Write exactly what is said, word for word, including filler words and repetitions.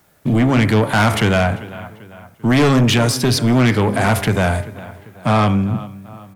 We want to go after that. Real injustice, we want to go after that. Um,